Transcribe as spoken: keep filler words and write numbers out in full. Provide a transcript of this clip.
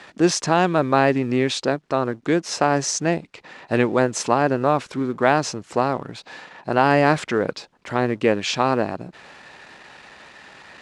This time my mighty near stepped on a good-sized snake, and it went sliding off through the grass and flowers, and I after it, trying to get a shot at it.